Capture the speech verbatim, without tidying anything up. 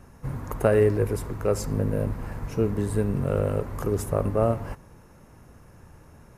Кытай Эл Республикасы менен ушу биздин Кыргызстанда